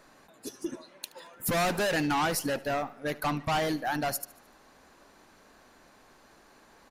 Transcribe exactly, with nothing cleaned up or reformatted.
Further, a noise letter were compiled and are